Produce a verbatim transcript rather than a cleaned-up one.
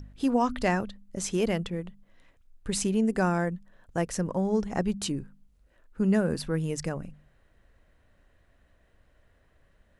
He walked out as he had entered, preceding the guard like some old habitué who knows where he is going.